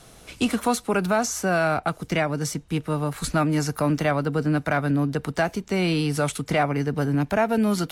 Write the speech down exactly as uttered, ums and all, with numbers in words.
И какво според вас, ако трябва да се пипа в основния закон, трябва да бъде направено от депутатите и защо трябва ли да бъде направено? За